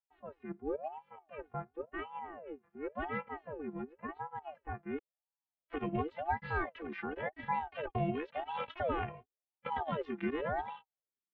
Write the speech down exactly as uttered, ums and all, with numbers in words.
Você bonita, levanta my eyes. Rebecca, so we wouldn't go to the next time. For the ones who work hard to ensure their train get always get the extra mile. And the ones who get in early,